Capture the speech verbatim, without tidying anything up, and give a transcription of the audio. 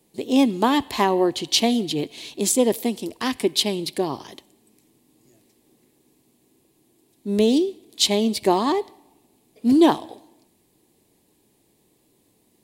in my power to change it, instead of thinking I could change God. Me? Change God? No.